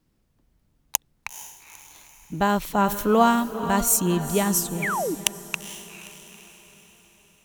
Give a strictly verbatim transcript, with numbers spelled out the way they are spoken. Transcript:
Bafafloa basie biaso.